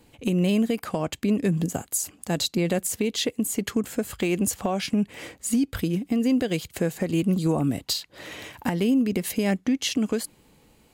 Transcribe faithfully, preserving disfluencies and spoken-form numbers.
in einen Rekord bin Umsatz. Das deelt das Schwedische Institut für Friedensforschen SIPRI in seinen Bericht für verleden Jahr mit. Allein wie de fair deutschen Rüst